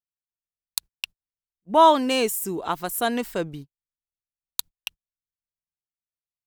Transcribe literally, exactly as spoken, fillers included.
Bɔɔl no asiw afasa no fa bi.